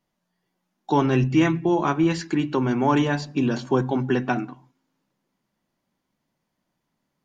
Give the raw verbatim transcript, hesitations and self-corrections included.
Con el tiempo había escrito memorias y las fue completando.